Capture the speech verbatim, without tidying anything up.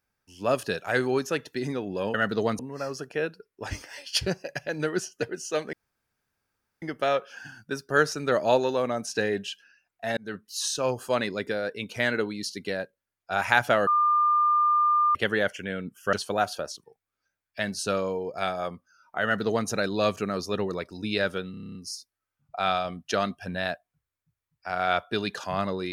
Loved it. I always liked being alone. I remember the ones when I was a kid, like, and there was there was something about this person. They're all alone on stage, and they're so funny. Like uh, in Canada, we used to get a half hour like every afternoon for Just for Laughs Festival, and so um, I remember the ones that I loved when I was little were like Lee Evans, um, John Panette, uh, Billy Connolly.